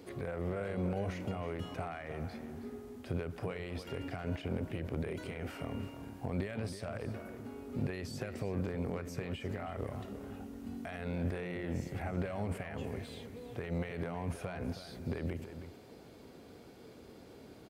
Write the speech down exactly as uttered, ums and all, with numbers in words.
They are very emotionally tied to the place, the country, and the people they came from. On the other side, they settled in, let's say, in Chicago, and they have their own families. They made their own friends. They became